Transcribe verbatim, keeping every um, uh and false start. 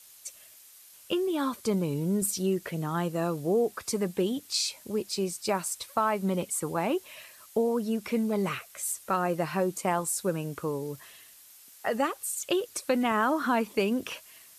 In the afternoons, you can either walk to the beach, which is just five minutes away, or you can relax by the hotel swimming pool. That's it for now, I think.